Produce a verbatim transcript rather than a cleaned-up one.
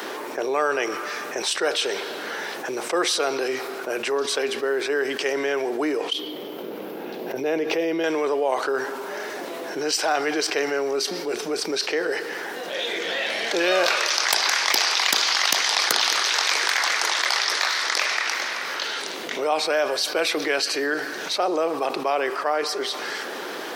and learning and stretching. And the first Sunday that George Sageberry was here, he came in with wheels. And then he came in with a walker. And this time he just came in with, with, with Miss Carrie. Yeah. We also have a special guest here. So I love about the body of Christ. There's